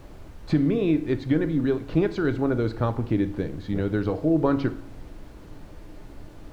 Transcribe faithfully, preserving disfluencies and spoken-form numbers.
to me, it's going to be real. Cancer is one of those complicated things. You know, there's a whole bunch of